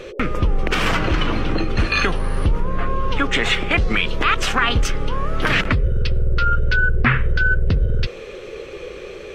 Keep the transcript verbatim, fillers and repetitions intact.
You... you just hit me. That's right.